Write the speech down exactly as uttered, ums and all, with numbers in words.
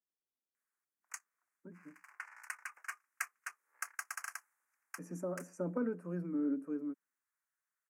OK. Et c'est sy c'est sympa le tourisme, le tourisme